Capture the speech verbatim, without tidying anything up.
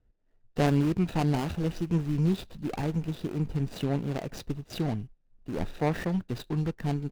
Daneben vernachlässigen sie nicht die eigentliche Intention ihrer Expedition: die Erforschung des unbekannten